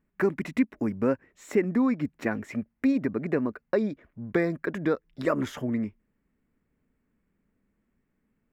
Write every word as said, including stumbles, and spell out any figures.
Competitive ꯑꯣꯏꯕ ꯁꯦꯟꯗꯣꯏꯒꯤ ꯆꯥꯡꯁꯤꯡ ꯄꯤꯗꯕꯒꯤꯗꯃꯛ ꯑꯩ ꯕꯦꯡꯛ ꯑꯗꯨꯗ ꯌꯥꯝꯅ ꯁꯥꯎꯅꯤꯡꯉꯤ꯫